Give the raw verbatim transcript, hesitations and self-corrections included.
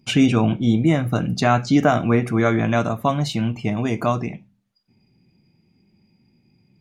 是一种以面粉加鸡蛋为主要原料的方形甜味糕点。